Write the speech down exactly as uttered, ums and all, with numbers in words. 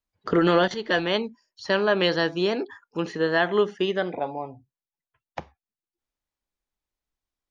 Cronològicament, sembla més adient considerar-lo fill d'en Ramon.